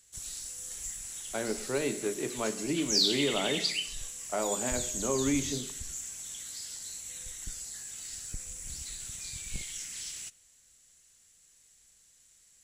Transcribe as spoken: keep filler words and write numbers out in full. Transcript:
I'm afraid that if my dream is realized, I'll have no reason.